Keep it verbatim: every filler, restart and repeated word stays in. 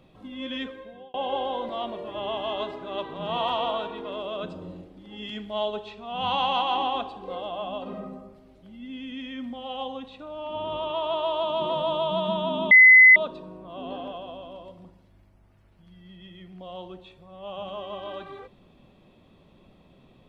И легко нам разговаривать, и молчать нам, и молчать нам, и молчать.